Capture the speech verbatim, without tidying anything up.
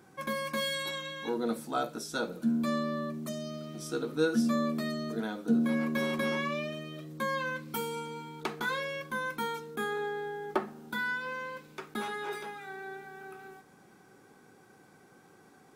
We're going to flat the seventh. Instead of this, we're going to have this.